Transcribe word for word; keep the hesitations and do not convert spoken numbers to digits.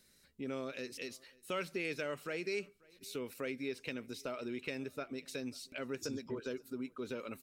You know, it's it's Thursday is our Friday, so Friday is kind of the start of the weekend, if that makes sense. Everything that goes out for the week goes out on a